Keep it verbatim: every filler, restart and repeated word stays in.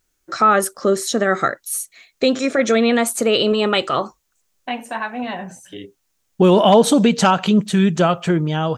cause close to their hearts. Thank you for joining us today, Amy and Michael. Thanks for having us. We'll also be talking to Doctor Miao